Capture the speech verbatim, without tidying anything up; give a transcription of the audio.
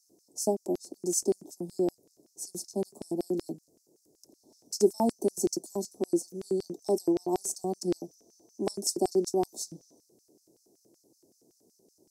separate and distinct from here, seems clinical and alien. To divide things into categories of me and other while I stand here, months without interaction.